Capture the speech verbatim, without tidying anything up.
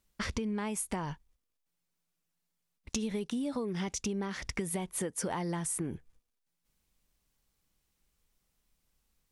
Ach, den Meister. Die Regierung hat die Macht, Gesetze zu erlassen.